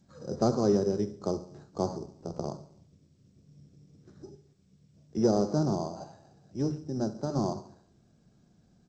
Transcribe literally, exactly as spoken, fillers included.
tagajärje rikkalt kasutada. Ja täna, just nimelt täna